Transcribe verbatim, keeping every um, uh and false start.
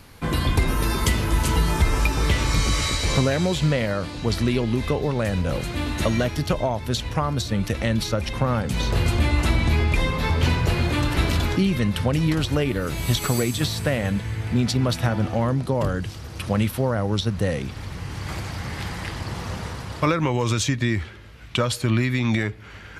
Palermo's mayor was Leoluca Orlando, elected to office promising to end such crimes. Even twenty years later, his courageous stand means he must have an armed guard twenty-four hours a day. Palermo was a city just living